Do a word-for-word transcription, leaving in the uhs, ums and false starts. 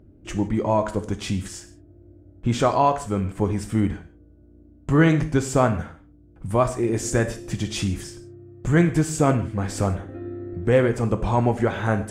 which will be asked of the chiefs. He shall ask them for his food. Bring the son. Thus it is said to the chiefs, bring the son, my son. Bear it on the palm of your hand